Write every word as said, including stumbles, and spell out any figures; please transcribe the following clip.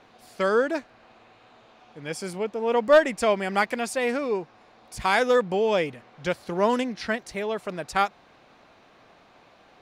Third, and this is what the little birdie told me, I'm not going to say who, Tyler Boyd dethroning Trent Taylor from the top